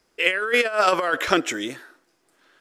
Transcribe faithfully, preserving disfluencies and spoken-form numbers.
area of our country